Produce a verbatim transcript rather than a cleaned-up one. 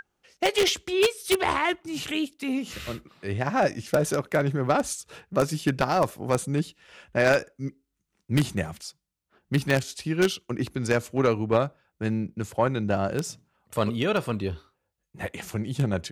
Ja, du spielst überhaupt nicht richtig. Und ja, ich weiß ja auch gar nicht mehr was, was ich hier darf und was nicht. Naja, m- mich nervt's. Mich nervt's tierisch und ich bin sehr froh darüber, wenn eine Freundin da ist. Von ihr oder von dir? Na, von ihr natürlich.